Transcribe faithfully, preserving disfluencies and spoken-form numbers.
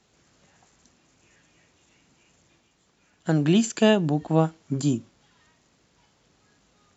английская буква д